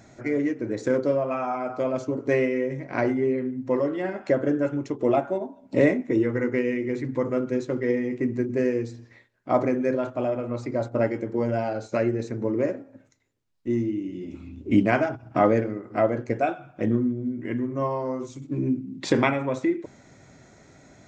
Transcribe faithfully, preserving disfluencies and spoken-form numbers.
Oye, te deseo toda la, toda la suerte ahí en Polonia, que aprendas mucho polaco, ¿eh? Que yo creo que, que es importante eso, que, que intentes aprender las palabras básicas para que te puedas ahí desenvolver. Y, y nada, a ver, a ver qué tal. En un, en unos semanas o así